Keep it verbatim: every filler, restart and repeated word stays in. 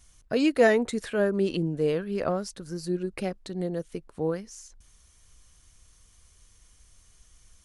"Are you going to throw me in there?" he asked of the Zulu captain in a thick voice.